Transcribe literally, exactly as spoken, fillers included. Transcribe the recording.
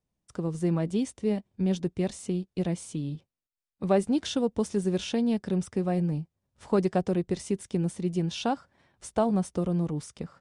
взаимодействия между Персией и Россией, возникшего после завершения Крымской войны, в ходе которой персидский Насреддин-шах встал на сторону русских.